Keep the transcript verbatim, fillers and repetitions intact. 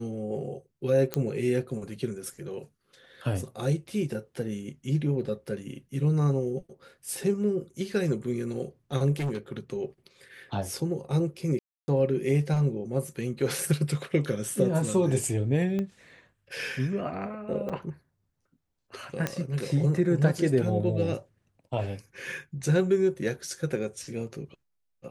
もう和訳も英訳もできるんですけど、はい。その アイティー だったり、医療だったり、いろんなあの、専門以外の分野の案件が来ると、はい。その案件に関わる英単語をまず勉強するところからスターいや、トなんで、そうですよね。うわー。話あなんか聞いてるお同じだけでもも単語が、う、はい。ジャンルによって訳し方が違うとか、